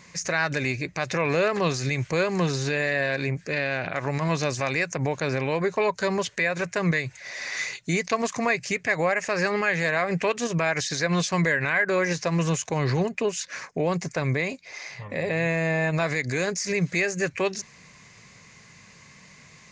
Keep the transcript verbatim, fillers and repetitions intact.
estrada ali, patrolamos, limpamos, é, limp, é, arrumamos as valetas, bocas de lobo e colocamos pedra também. E estamos com uma equipe agora fazendo uma geral em todos os bairros. Fizemos no São Bernardo, hoje estamos nos conjuntos, ontem também, uhum. é, Navegantes, limpeza de todos.